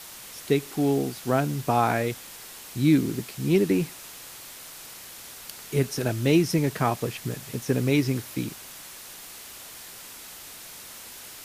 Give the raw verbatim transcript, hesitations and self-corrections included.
stake pools run by you, the community. It's an amazing accomplishment. It's an amazing feat.